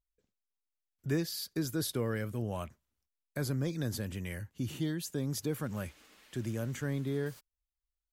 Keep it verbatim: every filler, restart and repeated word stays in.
This is the story of the one. As a maintenance engineer, he hears things differently. To the untrained ear,